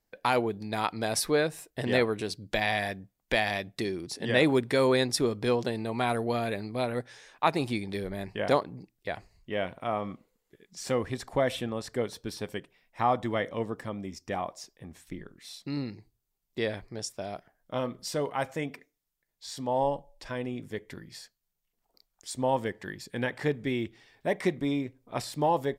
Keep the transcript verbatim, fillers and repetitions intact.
I would not mess with, and yeah. they were just bad, bad dudes. And yeah. they would go into a building no matter what and whatever. I think you can do it, man. Yeah. Don't, yeah. Yeah. Um, so his question, let's go specific. How do I overcome these doubts and fears? Mm. Yeah, missed that. Um, so I think small, tiny victories. Small victories. And that could be that could be a small victory